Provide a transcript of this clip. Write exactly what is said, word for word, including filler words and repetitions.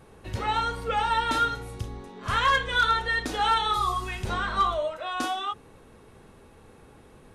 Crossroads, I know the door in my own home.